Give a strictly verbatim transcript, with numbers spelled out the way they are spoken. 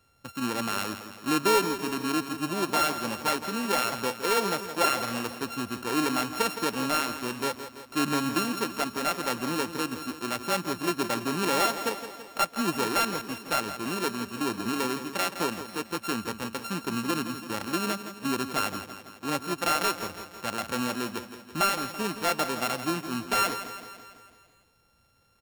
a finire mai. Le vendite dei diritti tivù valgono qualche miliardo e una squadra nello specifico, il Manchester United, che non vince il campionato dal duemilatredici e la Champions League dal duemilaotto, ha chiuso l'anno fiscale duemilaventidue duemilaventitré con settecentoottantacinque milioni di sterline di ricavi, una cifra record per la Premier League, ma nessun club aveva raggiunto un tale